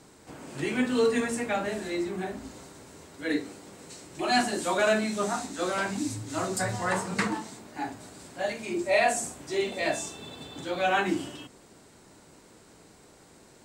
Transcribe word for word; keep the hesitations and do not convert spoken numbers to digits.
রিমেটোলজি হইছে কাদের রেজিউম হ্যাঁ very good মনে আছে জগারানির কথা জগারানি নাড়ু খাই পড়াইছেন হ্যাঁ তাহলে কি এস জে এস জগারানি